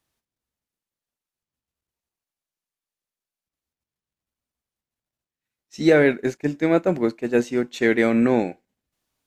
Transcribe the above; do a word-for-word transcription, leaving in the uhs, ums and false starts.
Sí, a ver, es que el tema tampoco es que haya sido chévere o no.